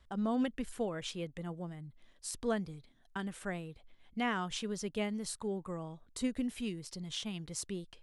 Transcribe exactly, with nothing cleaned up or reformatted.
A moment before she had been a woman, splendid, unafraid. Now she was again the schoolgirl, too confused and ashamed to speak.